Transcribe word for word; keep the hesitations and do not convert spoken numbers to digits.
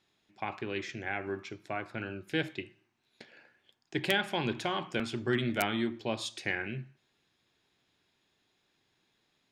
population average of five hundred fifty. The calf on the top then has a breeding value of plus ten.